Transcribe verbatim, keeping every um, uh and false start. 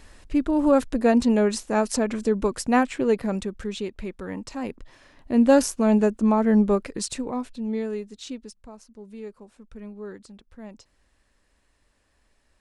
People who have begun to notice the outside of their books naturally come to appreciate paper and type, and thus learn that the modern book is too often merely the cheapest possible vehicle for putting words into print.